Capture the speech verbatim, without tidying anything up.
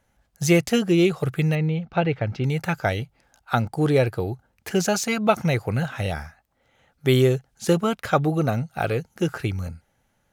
जेथो गैयै हरफिन्नायनि फारिखान्थिनि थाखाय आं कुरियारखौ थोजासे बाख्नायख'नो हाया; बेयो जोबोद खाबुगोनां आरो गोख्रैमोन।